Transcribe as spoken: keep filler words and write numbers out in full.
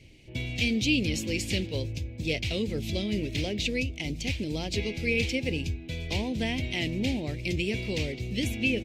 Ingeniously simple, yet overflowing with luxury and technological creativity. All that and more in the Accord. This vehicle